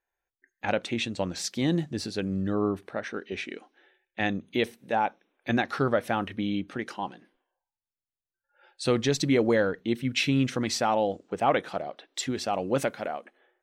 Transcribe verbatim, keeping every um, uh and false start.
adaptations on the skin. This is a nerve pressure issue. And if that, and that curve I found to be pretty common. So just to be aware, if you change from a saddle without a cutout to a saddle with a cutout,